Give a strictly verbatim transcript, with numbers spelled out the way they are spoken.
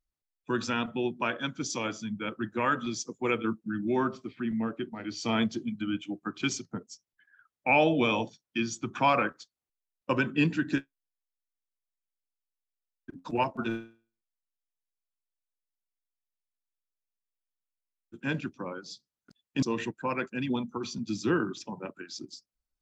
For example, by emphasizing that regardless of what other rewards the free market might assign to individual participants, all wealth is the product of an intricate cooperative enterprise in social product any one person deserves on that basis.